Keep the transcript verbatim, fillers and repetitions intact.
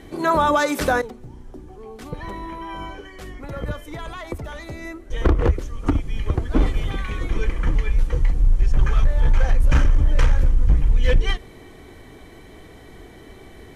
No a wife time. Mm-hmm. Me love you for your lifetime. Yeah, True T V, where we can get you good goodies. This the welcome back. We are